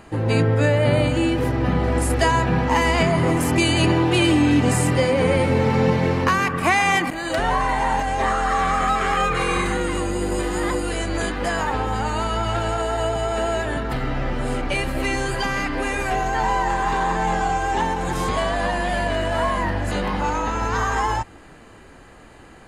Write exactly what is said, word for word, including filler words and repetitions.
Be brave, stop asking me to stay. I can't love you in the dark. It feels like we're oceans apart.